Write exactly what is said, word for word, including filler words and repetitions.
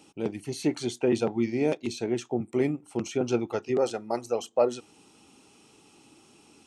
L'edifici existeix avui dia i segueix complint funcions educatives en mans dels pares.